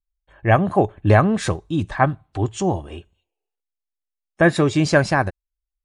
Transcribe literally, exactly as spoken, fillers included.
然后两手一摊不作为。当手心向下的